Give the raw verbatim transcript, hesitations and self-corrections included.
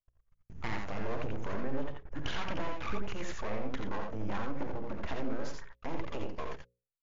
After noting for a minute, the crocodile quickly swam toward the young hippopotamus and ate it.